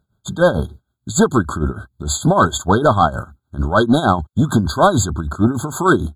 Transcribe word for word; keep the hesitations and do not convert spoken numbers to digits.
Today, ZipRecruiter, the smartest way to hire. And right now, you can try ZipRecruiter for free.